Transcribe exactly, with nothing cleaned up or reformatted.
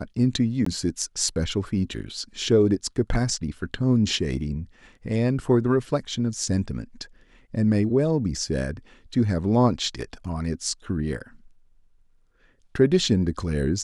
into use its special features, showed its capacity for tone shading and for the reflection of sentiment, and may well be said to have launched it on its career. Tradition declares